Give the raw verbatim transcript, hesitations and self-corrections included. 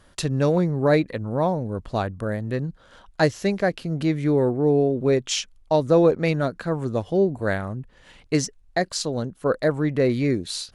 to knowing right and wrong," replied Brandon. "I think I can give you a rule which, although it may not cover the whole ground, is excellent for everyday use.